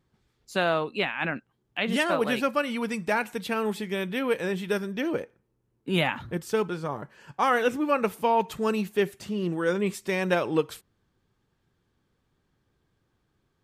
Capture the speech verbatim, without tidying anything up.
So yeah, I don't. I just yeah, which like, is so funny. You would think that's the channel she's going to do it, and then she doesn't do it. Yeah, it's so bizarre. All right, let's move on to fall twenty fifteen. Were there any standout looks?